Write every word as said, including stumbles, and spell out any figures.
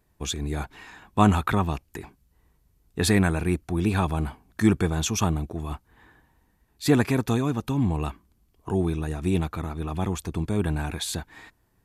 osin ja vanha kravatti, ja seinällä riippui lihavan, kylpevän Susannan kuva. Siellä kertoi oiva Tommola, ruuilla ja viinakaravilla varustetun pöydän ääressä,